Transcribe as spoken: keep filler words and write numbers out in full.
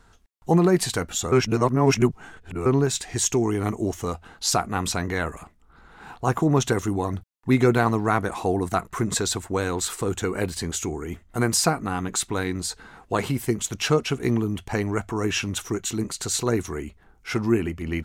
On the latest episode, journalist, historian and author Satnam Sanghera. Like almost everyone, we go down the rabbit hole of that Princess of Wales photo editing story, and then Satnam explains why he thinks the Church of England paying reparations for its links to slavery should really be legal.